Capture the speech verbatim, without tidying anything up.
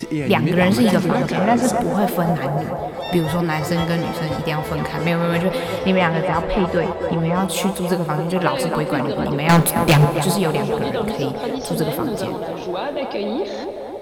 两个人是一个房间，但是不会分男女。比如说男生跟女生一定要分开，没有没有，就你们两个只要配对，你们要去住这个房间，就老师不会管你们，你们要两就是有两个人可以住这个房间。